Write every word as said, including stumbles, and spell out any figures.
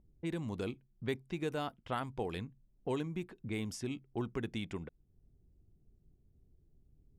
ആയിരം മുതൽ വ്യക്തിഗത ട്രാംപോളിൻ ഒളിമ്പിക് ഗെയിംസിൽ ഉൾപ്പെടുത്തിയിട്ടുണ്ട്.